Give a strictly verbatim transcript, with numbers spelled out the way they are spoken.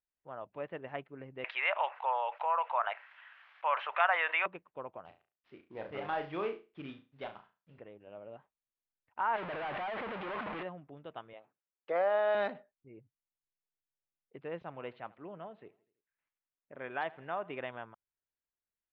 Bueno, puede ser de Hércules de Kide o Kokoro Konai. Por su cara yo digo que Kokoro Konai. Sí, Mierda. Se llama Yui Kiriyama. Increíble, la verdad. Ah, es verdad, cada vez que te equivocas pierdes un punto también. ¿Qué? Sí. Esto es Samurai Champloo, ¿no? Sí. Real Life, no, Tigray Mama.